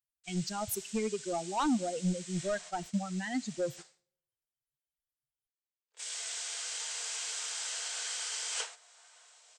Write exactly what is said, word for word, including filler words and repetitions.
and job security go a long way in making work life more manageable.